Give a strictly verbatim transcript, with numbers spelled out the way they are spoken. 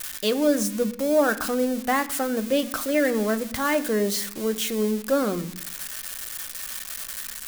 It was the boar coming back from the big clearing where the tigers were chewing gum.